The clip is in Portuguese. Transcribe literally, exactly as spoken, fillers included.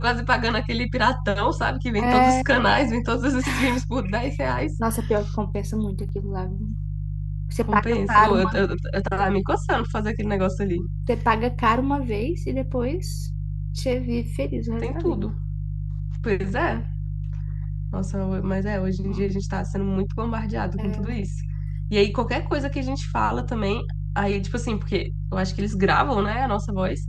quase pagando aquele piratão, sabe? Que vem todos os É, canais, vem todos os streams por dez reais. nossa, pior que compensa muito aquilo lá, viu? Você paga Compensa. caro Eu, uma, eu, eu tava me coçando pra fazer aquele negócio ali. você paga caro uma vez e depois você vive feliz o resto Tem da vida. tudo. Pois é. Nossa, mas é, hoje em dia a gente tá sendo muito bombardeado com tudo É, isso. E aí, qualquer coisa que a gente fala também, aí, tipo assim, porque eu acho que eles gravam, né, a nossa voz.